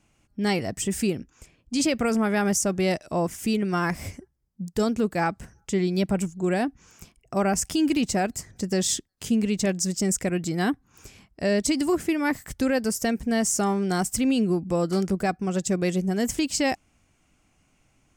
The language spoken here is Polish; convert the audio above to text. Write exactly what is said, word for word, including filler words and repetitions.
najlepszy film. Dzisiaj porozmawiamy sobie o filmach Don't Look Up, czyli Nie patrz w górę, oraz King Richard, czy też King Richard Zwycięska rodzina, czyli dwóch filmach, które dostępne są na streamingu, bo Don't Look Up możecie obejrzeć na Netflixie,